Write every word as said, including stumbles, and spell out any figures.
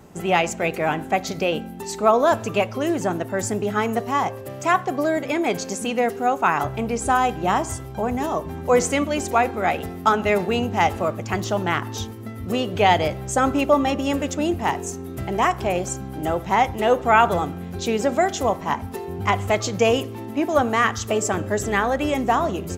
The icebreaker on Fetch a Date. Scroll up to get clues on the person behind the pet. Tap the blurred image to see their profile and decide yes or no. Or simply swipe right on their wing pet for a potential match. We get it. Some people may be in between pets. In that case, no pet, no problem. Choose a virtual pet. At Fetch a Date, people are matched based on personality and values.